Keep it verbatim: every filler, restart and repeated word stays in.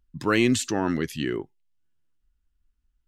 brainstorm with you